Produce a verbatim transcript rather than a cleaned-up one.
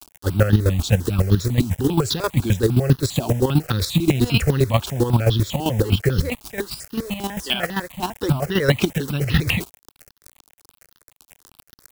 like ninety-nine cent downloads, and they blew us out because they wanted to sell one uh, C D for twenty bucks for one lousy song that was good. They kicked their skinny ass yeah. right out of Catholic. Oh, yeah, they kicked their, they, they,